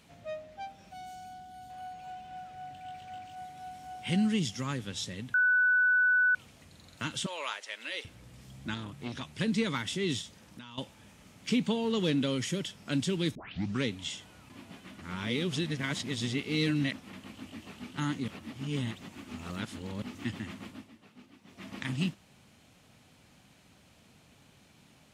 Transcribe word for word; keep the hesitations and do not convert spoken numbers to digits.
Henry's driver said, "That's all right, Henry. Now, he's got plenty of ashes. Now, keep all the windows shut until we've the bridge. I use it as is it here and aren't you? Yeah, well, I thought." And he